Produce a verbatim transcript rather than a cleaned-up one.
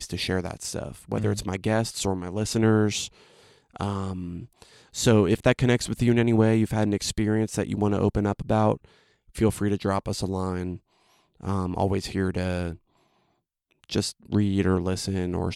to share that stuff, whether mm-hmm. it's my guests or my listeners. Um, so if that connects with you in any way, you've had an experience that you want to open up about, feel free to drop us a line. Um, always here to just read or listen or